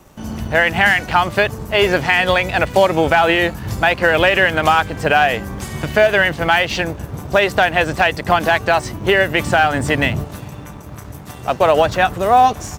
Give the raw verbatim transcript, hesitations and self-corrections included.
Her inherent comfort, ease of handling and affordable value make her a leader in the market today. For further information, please don't hesitate to contact us here at Vic Sale in Sydney. I've got to watch out for the rocks.